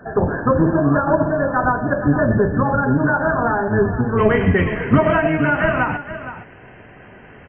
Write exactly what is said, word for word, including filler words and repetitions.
Lo que dice una once de cada diez clientes, no habrá ni una guerra en el siglo veinte, no habrá ni una guerra.